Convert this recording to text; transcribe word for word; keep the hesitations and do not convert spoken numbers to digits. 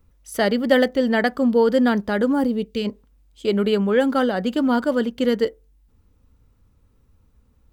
சரிவுதளத்தில் நடக்கும்போது நான் தடுமாறிவிட்டேன், என்னுடைய முழங்கால் அதிகமாக வலிக்கிறது.